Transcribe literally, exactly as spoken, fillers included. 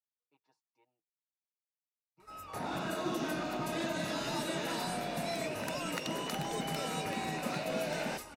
it just didn't. didn't